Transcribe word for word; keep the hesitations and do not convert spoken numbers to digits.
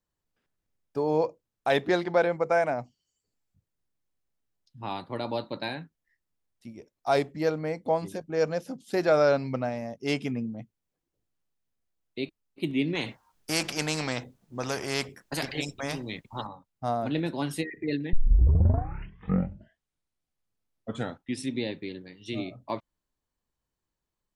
तो आईपीएल के बारे में पता है ना? हाँ, थोड़ा बहुत पता है। ठीक है, आईपीएल में कौन से प्लेयर ने सबसे ज्यादा रन बनाए हैं एक इनिंग में? एक ही दिन में? एक इनिंग में मतलब एक अच्छा, इनिंग एक में, में हाँ हाँ मतलब मैं कौन से आईपीएल में? अच्छा, किसी भी आईपीएल में जी। हाँ।